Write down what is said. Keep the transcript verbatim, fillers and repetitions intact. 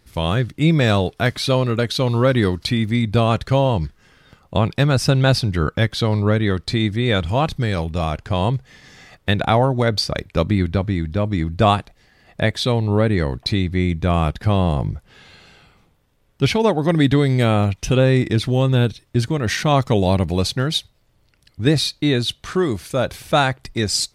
Five, email x zone at x zone radio t v dot com. On M S N Messenger, x zone radio t v at hotmail dot com. And our website, w w w dot x zone radio t v dot com. The show that we're going to be doing uh, today is one that is going to shock a lot of listeners. This is proof that fact is